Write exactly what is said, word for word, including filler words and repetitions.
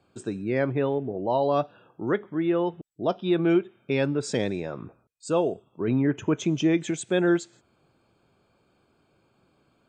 the Yamhill, Molalla, Rick Reel, Lucky Amut, and the Sanium. So, bring your twitching jigs or spinners